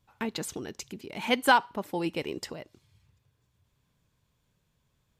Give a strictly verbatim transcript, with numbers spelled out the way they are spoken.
I just wanted to give you a heads up before we get into it.